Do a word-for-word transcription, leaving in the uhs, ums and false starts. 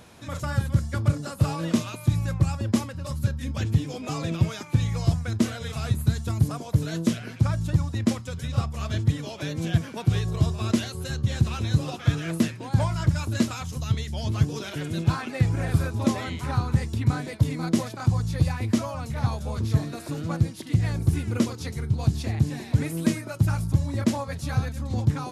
A ne prezentovan kao nekima, nekima ko šta hoće, ja ih rolan kao voće. Da su upadnički em si vrvoće grgloće. Misli da carstvo mu je poveće, ali trulo kao